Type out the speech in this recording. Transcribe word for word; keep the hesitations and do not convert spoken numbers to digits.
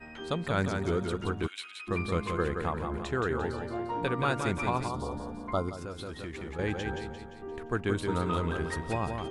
Some kinds of goods are produced from such very common materials that it might seem possible, by the substitution of agents, to produce an unlimited supply.